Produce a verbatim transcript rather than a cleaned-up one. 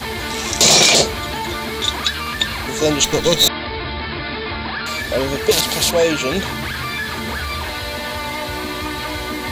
We've then just got this. And with a bit of persuasion,